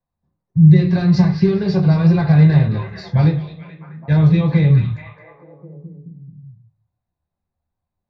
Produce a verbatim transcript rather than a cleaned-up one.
de transacciones a través de la cadena de bloques, ¿vale? Ya os digo que